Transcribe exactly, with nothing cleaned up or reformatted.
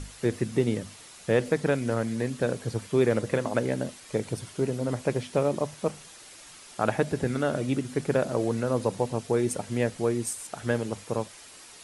في, في الدنيا. فهي الفكره ان ان انت كسوفت وير، انا بتكلم عليا انا كسوفت وير، ان انا محتاج اشتغل اكتر على حته ان انا اجيب الفكره، او ان انا اظبطها كويس، احميها كويس، احميها من الاختراق.